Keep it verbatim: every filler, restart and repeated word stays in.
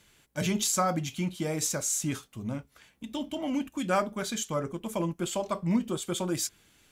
a gente sabe de quem que é esse acerto, né? Então toma muito cuidado com essa história. O que eu tô falando, o pessoal tá muito, esse pessoal da